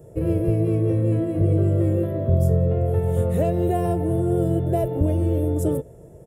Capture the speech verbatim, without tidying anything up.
And I would let wings of